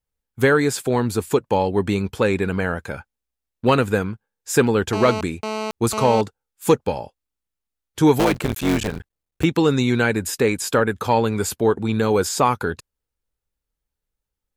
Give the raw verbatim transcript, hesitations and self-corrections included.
Various forms of football were being played in America. One of them, similar to rugby, was called football. To avoid confusion, people in the United States started calling the sport we know as soccer